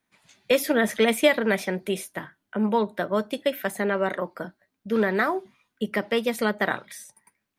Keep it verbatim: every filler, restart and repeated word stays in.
És una església renaixentista, amb volta gòtica i façana barroca, d'una nau i capelles laterals.